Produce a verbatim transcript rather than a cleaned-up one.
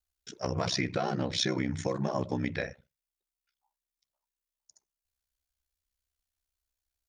El va citar en el seu informe al Comitè.